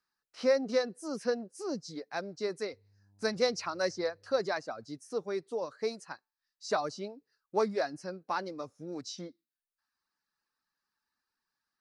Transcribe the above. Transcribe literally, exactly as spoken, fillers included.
天天自称自己 M J Z， 整天抢那些特价小鸡，吃灰做黑产，小心我远程把你们服务器。